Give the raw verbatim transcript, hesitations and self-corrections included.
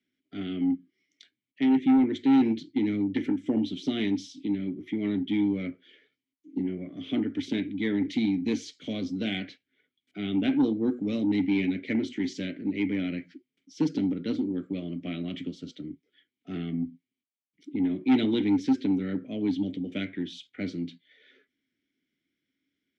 Um, and if you understand, you know, different forms of science, you know, if you want to do, a, you know, a hundred percent guarantee this caused that, um, that will work well maybe in a chemistry set, an abiotic system, but it doesn't work well in a biological system. Um, you know, in a living system, there are always multiple factors present.